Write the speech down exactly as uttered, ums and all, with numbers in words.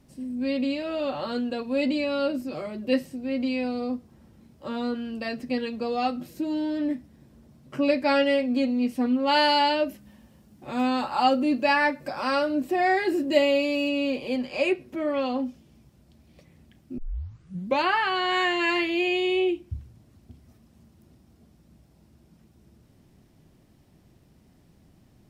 video on the videos or this video um that's gonna go up soon. Click on it, give me some love. Uh, I'll be back on Thursday in April. Bye.